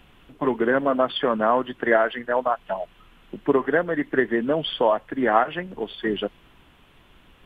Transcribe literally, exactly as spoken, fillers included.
o Programa Nacional de Triagem Neonatal. O programa ele prevê não só a triagem, ou seja,